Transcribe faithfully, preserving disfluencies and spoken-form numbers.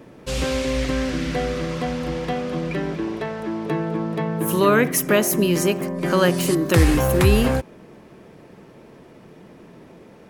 Floor Express Music, Collection thirty-three.